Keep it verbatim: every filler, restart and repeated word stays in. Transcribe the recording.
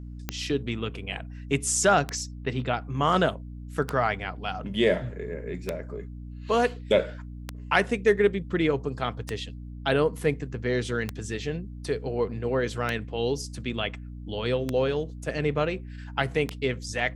should be looking at. It sucks that he got mono, for crying out loud. Yeah, yeah, exactly. But that... I think they're going to be pretty open competition. I don't think that the Bears are in position to, or nor is Ryan Poles, to be like loyal, loyal to anybody. I think if Zach